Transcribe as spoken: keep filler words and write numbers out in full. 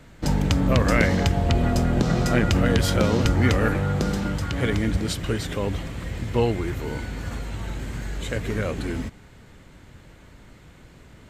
Alright, I am high as hell, and we are heading into this place called Bollweevil. Check it out, dude.